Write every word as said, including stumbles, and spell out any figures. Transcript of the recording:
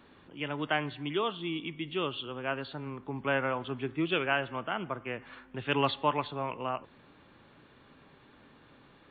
Hi ha hagut anys millors i, i pitjors. A vegades s'han complert els objectius i a vegades no tant, perquè de fet l'esport, la seva... La...